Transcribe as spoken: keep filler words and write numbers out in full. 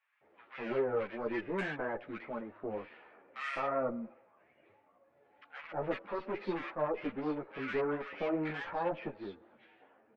aware of what is in Matthew twenty-four. Um, I have purposely sought to deal with some very plain passages